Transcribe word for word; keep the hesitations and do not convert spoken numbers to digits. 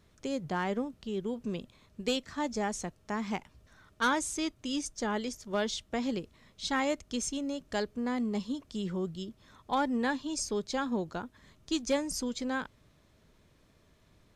दायरों के रूप में देखा जा सकता है। आज से तीस चालीस वर्ष पहले शायद किसी ने कल्पना नहीं की होगी और न ही सोचा होगा कि जन सूचना